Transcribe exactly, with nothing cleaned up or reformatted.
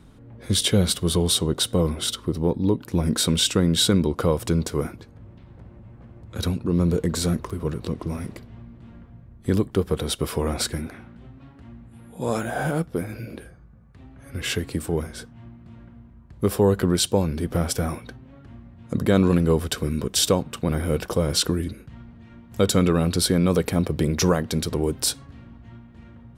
His chest was also exposed, with what looked like some strange symbol carved into it. I don't remember exactly what it looked like. He looked up at us before asking, "What happened?" in a shaky voice. Before I could respond, he passed out. I began running over to him, but stopped when I heard Claire scream. I turned around to see another camper being dragged into the woods.